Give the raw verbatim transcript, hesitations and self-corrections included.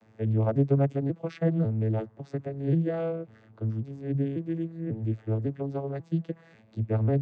Il y aura des tomates l'année prochaine, mais là, pour cette année, il y a, comme je vous disais, des, des légumes, des fleurs, des plantes aromatiques qui permettent